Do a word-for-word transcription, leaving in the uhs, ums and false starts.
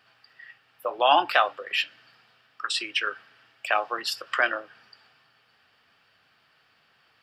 The long calibration procedure calibrates the printer